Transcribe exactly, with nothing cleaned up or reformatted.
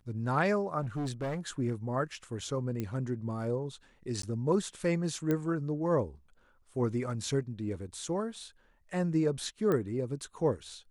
The Nile, on whose banks we have marched for so many hundred miles, is the most famous river in the world for the uncertainty of its source and the obscurity of its course.